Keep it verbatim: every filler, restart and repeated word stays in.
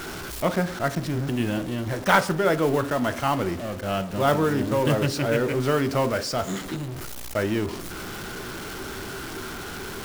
Okay, I can do that. You can do that, yeah. God forbid I go work on my comedy. Oh, God. Don't well, I've already told I was, I was already told I suck by you.